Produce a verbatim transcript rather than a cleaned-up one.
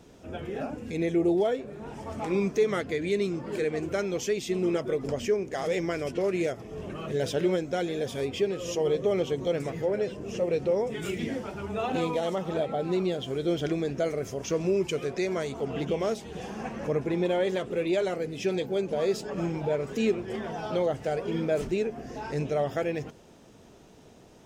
En el Uruguay, en un tema que viene incrementándose y siendo una preocupación cada vez más notoria en la salud mental y en las adicciones, sobre todo en los sectores más jóvenes, sobre todo, y además que la pandemia, sobre todo en salud mental, reforzó mucho este tema y complicó más. Por primera vez la prioridad, la rendición de cuentas es invertir, no gastar, invertir en trabajar en esto.